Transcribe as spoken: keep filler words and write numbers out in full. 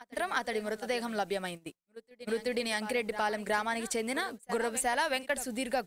అతడి మృతదేహం లభ్యమైంది. మృతుడిని అంకిరెడ్డిపాలెం గ్రామానికి చెందిన గుర్రపుశాల వెంకట సుదీర్ఘ